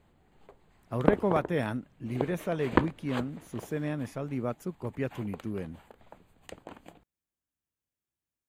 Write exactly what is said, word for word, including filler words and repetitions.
Aurreko batean, Librezale Wikian zuzenean esaldi batzuk kopiatu nituen.